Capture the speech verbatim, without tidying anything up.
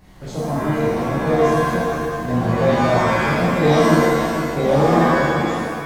Eso conduce, como puede ser, de manera